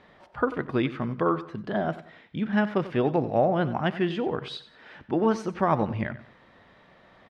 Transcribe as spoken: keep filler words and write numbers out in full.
perfectly from birth to death, you have fulfilled the law and life is yours. But what's the problem here?